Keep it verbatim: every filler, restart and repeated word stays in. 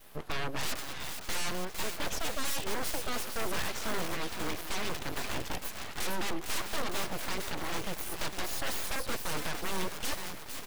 Um, unfortunately, most of those schools are actually ranked with foreign carbohydrates. And the bad thing about refined carbohydrates is that they're so super full that when you eat